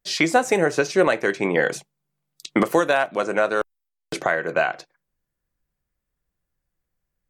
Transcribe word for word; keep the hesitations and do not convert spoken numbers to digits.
She's not seen her sister in like thirteen years. And before that was another prior to that.